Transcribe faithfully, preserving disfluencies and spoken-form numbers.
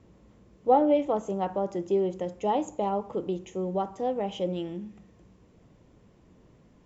one way for Singapore to deal with the dry spell could be through water rationing